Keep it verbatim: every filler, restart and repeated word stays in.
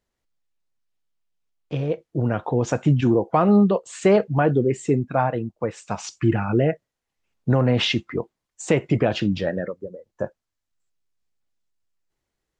È una cosa, ti giuro, quando, se mai dovessi entrare in questa spirale, non esci più. Se ti piace il genere, ovviamente.